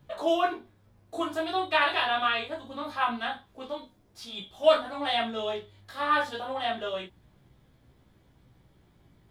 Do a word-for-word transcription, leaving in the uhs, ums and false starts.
คุณคุณฉันไม่ต้องการหน้ากากอนามัยถ้าคุณต้องทำนะคุณต้องฉีดพ่นทั้งโรงแรมเลยฆ่าเชื้อทั้งโรงแรมเลย